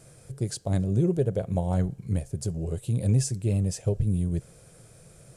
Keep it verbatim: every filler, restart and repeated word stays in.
Explain a little bit about my methods of working, and this again is helping you with